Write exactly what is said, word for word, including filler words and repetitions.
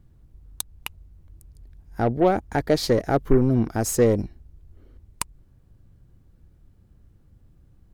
Aboa akahyɛ apron no mu asɛe no.